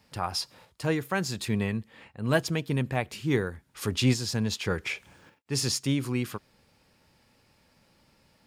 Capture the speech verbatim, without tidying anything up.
Toss, tell your friends to tune in, and let's make an impact here for Jesus and His church. This is Steve Lee for